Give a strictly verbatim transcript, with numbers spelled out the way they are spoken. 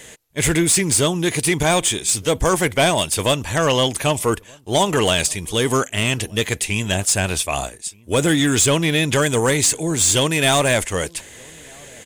Introducing Zone Nicotine Pouches, the perfect balance of unparalleled comfort, longer-lasting flavor, and nicotine that satisfies. Whether you're zoning in during the race or zoning out after it,